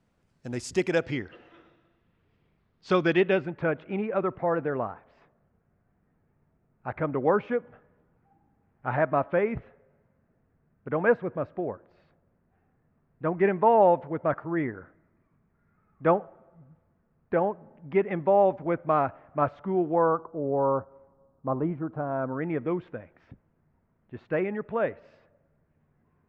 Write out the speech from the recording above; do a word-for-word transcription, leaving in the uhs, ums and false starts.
And they stick it up here so that it doesn't touch any other part of their lives. I come to worship. I have my faith. But don't mess with my sports. Don't get involved with my career. Don't, don't get involved with my, my schoolwork or my leisure time or any of those things. Just stay in your place.